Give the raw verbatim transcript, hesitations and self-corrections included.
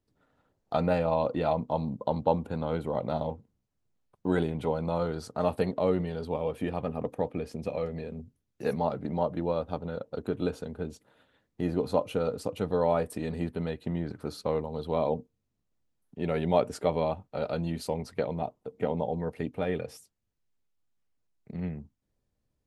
and they are yeah, I'm I'm I'm bumping those right now. Really enjoying those, and I think Omian as well. If you haven't had a proper listen to Omian, it might be might be worth having a, a good listen because he's got such a such a variety, and he's been making music for so long as well. You know, you might discover a, a new song to get on that get on that on repeat playlist. Mm.